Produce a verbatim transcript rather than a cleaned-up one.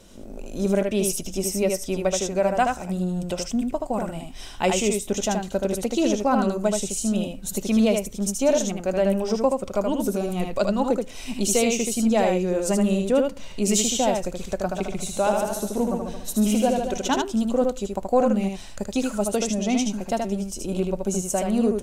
европейские, такие светские в больших городах, они не то что непокорные, а еще есть турчанки, которые из таких же клановых больших семей, с таким я, с таким стержнем, когда они мужиков под каблук загоняют, под ноготь, и вся еще семья ее за ней идет и защищает в каких-то конфликтных ситуациях с супругом. Нифига тут турчанки не кроткие, покорные, каких восточных женщин хотят видеть или позиционируют